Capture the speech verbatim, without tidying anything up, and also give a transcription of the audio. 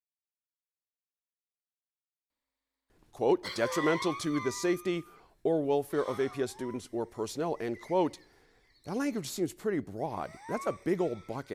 quote, detrimental to the safety or welfare of A P S students or personnel, end quote. That language seems pretty broad. That's a big old bucket.